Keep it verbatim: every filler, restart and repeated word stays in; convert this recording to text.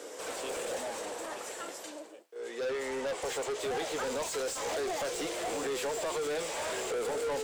Il y a eu une approche un peu théorique et maintenant c'est l'aspect pratique où les gens par eux-mêmes vont planter.